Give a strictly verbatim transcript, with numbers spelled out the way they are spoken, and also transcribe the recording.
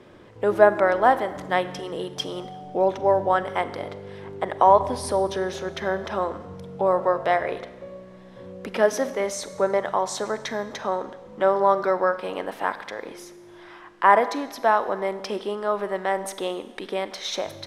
November eleventh, nineteen eighteen, World War One ended, and all the soldiers returned home or were buried. Because of this, women also returned home, no longer working in the factories. Attitudes about women taking over the men's game began to shift,